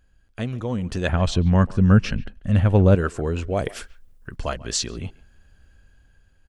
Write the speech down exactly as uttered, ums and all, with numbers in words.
"I am going to the house of Mark the merchant, and have a letter for his wife," replied Vasily.